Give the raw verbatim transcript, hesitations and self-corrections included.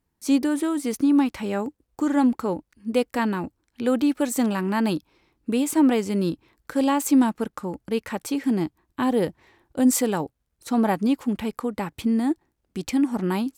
जिद'जौ जिस्नि मायथाइयाव खुर्रमखौ देक्कानाव ल'धिफोरजों लांनानै बे साम्रायजोनि खोला सीमाफोरखौ रैखाथि होनो आरो ओनसोलाव सम्राटनि खुंथायखौ दाफिननो बिथोन हरनाय